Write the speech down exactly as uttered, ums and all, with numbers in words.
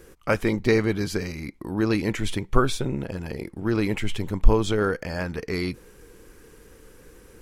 I think David is a really interesting person and a really interesting composer and a